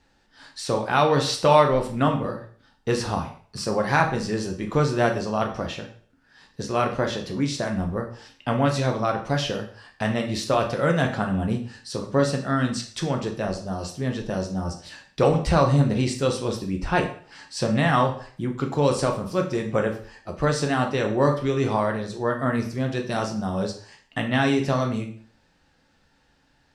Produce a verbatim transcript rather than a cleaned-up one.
So our start off number is high. So what happens is that because of that, there's a lot of pressure. There's a lot of pressure to reach that number. And once you have a lot of pressure and then you start to earn that kind of money, so if a person earns two hundred thousand dollars, three hundred thousand dollars, don't tell him that he's still supposed to be tight. So now you could call it self-inflicted, but if a person out there worked really hard and is earning three hundred thousand dollars, and now you tell him he